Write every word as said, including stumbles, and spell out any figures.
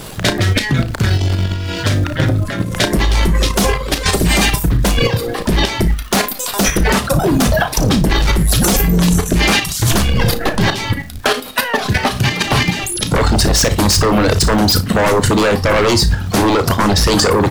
Welcome to the second instalment of Tom's Viral Video Diaries, where we look behind the scenes at all the